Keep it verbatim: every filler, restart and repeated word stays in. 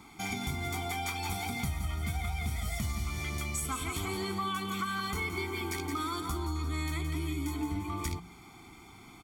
صحيح البعد حارقني ماكو غيرك